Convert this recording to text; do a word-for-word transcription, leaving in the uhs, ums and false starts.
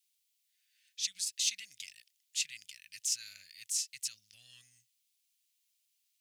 She was. She didn't get it. She didn't get it. It's a. It's. It's a long.